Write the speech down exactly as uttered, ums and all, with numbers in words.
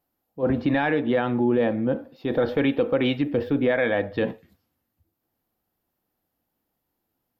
Originario di Angoulême, si è trasferito a Parigi per studiare legge.